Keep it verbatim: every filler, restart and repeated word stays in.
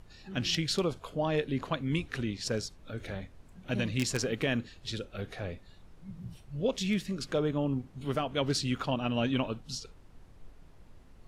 Mm-hmm. And she sort of quietly, quite meekly says, okay. And yeah. then he says it again, and she's like, okay. What do you think's going on without, obviously you can't analyse, you're not a